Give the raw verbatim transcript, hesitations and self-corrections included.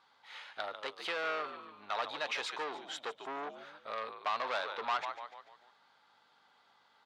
Teď naladí na českou stopu. Pánové, Tomáš